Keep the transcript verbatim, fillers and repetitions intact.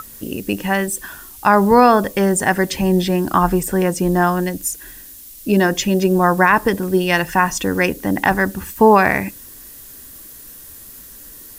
because our world is ever changing, obviously, as you know, and it's, you know, changing more rapidly at a faster rate than ever before.